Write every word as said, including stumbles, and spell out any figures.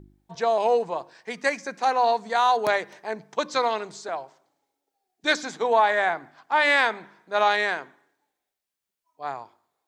Jehovah. He takes the title of Yahweh and puts it on himself. This is who I am. I am that I am. Wow.